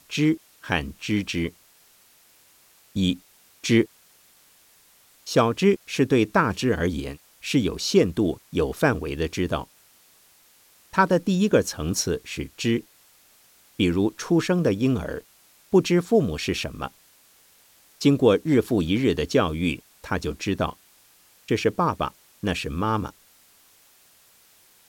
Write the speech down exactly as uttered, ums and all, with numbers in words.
知和知之。一、知。小知是对大知而言是有限度、有范围的知道。它的第一个层次是知，比如出生的婴儿不知父母是什么，经过日复一日的教育，他就知道这是爸爸，那是妈妈。